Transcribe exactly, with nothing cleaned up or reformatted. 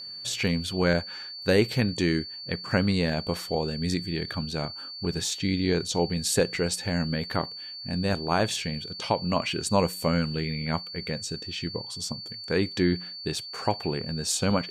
streams where they can do a premiere before their music video comes out with a studio that's all been set, dressed, hair and makeup, and their live streams are top notch. It's not a phone leaning up against a tissue box or something. They do this properly, and there's so much